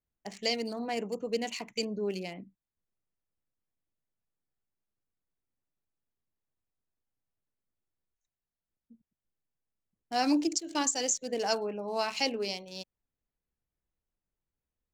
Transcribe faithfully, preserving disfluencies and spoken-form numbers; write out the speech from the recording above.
أفلام إن هم يربطوا بين الحاجتين دول يعني. آآ ممكن تشوف عسل أسود الأول هو حلو يعني.